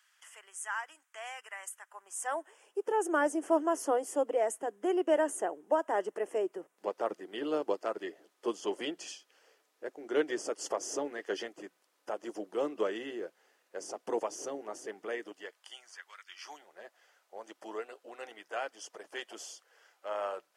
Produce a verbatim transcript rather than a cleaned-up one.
Felizardo integra esta comissão e traz mais informações sobre esta deliberação. Boa tarde, prefeito. Boa tarde, Mila. Boa tarde a todos os ouvintes. É com grande satisfação, né, que a gente está divulgando aí essa aprovação na Assembleia do dia quinze agora de junho, né, onde por unanimidade os prefeitos uh,